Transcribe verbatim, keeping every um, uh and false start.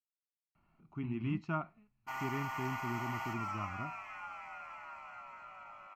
Quindi mm-hmm. Licia, Firenze, Empoli, Roma, Torino, Zara.